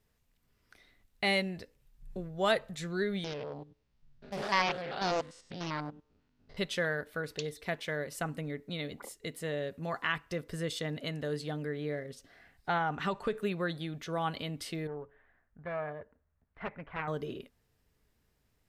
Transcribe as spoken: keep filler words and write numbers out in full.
And what drew you of, you know, pitcher, first base, catcher, something you're, you know, it's it's a more active position in those younger years. Um, how quickly were you drawn into the technicality?